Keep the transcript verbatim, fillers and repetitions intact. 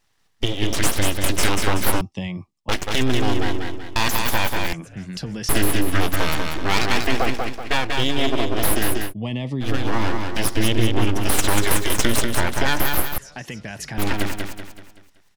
interesting and something like in the moment talking mm-hmm. to listen in real time, right? I think like that being able to listen whenever you want is maybe one of the strongest features of podcasts. I think that's kind of